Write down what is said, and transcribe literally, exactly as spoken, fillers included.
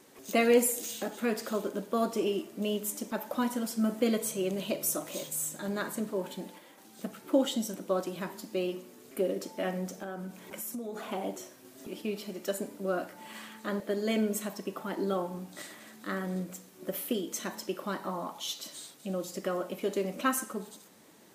There is a protocol that the body needs to have quite a lot of mobility in the hip sockets, and that's important. The proportions of the body have to be good, and um, a small head, a huge head, it doesn't work. And the limbs have to be quite long, and the feet have to be quite arched in order to go. If you're doing a classical